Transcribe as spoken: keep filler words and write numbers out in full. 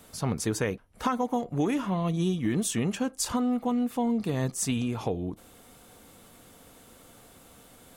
新聞消息，泰國國會下議院選出親軍方嘅自豪